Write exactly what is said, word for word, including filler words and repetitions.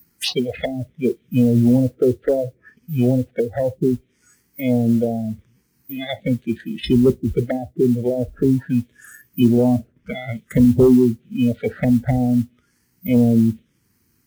for the fact that, you know, you want to stay fresh, you want to stay healthy, and, um, you know, I think if you, if you look at the back end of the last season, you lost uh, Kenny Hilliard, you know, for some time, and